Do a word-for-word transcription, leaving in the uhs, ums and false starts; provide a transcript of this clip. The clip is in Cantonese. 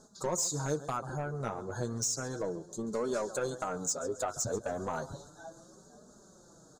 嗰次喺八鄉南慶西路見到有雞蛋仔格仔餅賣